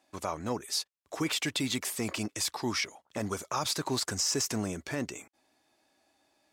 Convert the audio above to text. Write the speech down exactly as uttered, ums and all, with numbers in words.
without notice. Quick strategic thinking is crucial, and with obstacles consistently impending,